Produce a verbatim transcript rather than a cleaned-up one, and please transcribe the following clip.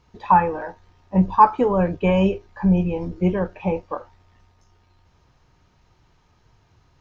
Tyler and popular gay comedian Vidur Kafur.